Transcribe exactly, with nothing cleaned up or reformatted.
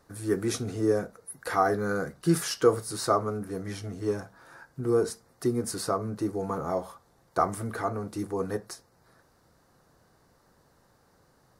Wir mischen hier keine Giftstoffe zusammen, wir mischen hier nur Dinge zusammen, die wo man auch dampfen kann und die wo nicht